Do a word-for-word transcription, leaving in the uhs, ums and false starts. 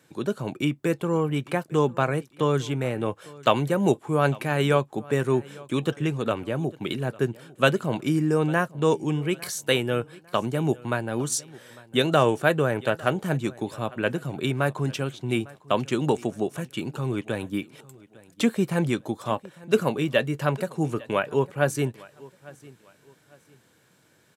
của Đức Hồng Y Pedro Ricardo Barreto Jimeno, Tổng giám mục Juan Cayo của Peru, Chủ tịch Liên hội đồng giám mục Mỹ Latin, và Đức Hồng Y Leonardo Ulrich Steiner, Tổng giám mục Manaus. Dẫn đầu phái đoàn tòa thánh tham dự cuộc họp là Đức Hồng Y Michael Chesney, Tổng trưởng Bộ Phục vụ Phát triển Con người toàn diện. Trước khi tham dự cuộc họp, Đức Hồng Y đã đi thăm các khu vực ngoại ô Brazil.